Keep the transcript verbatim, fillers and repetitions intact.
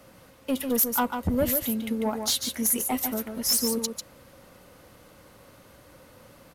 It was uplifting to watch because the effort was so